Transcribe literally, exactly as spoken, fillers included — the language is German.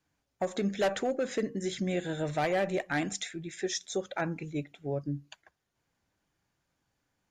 Auf dem Plateau befinden sich mehrere Weiher, die einst für die Fischzucht angelegt wurden.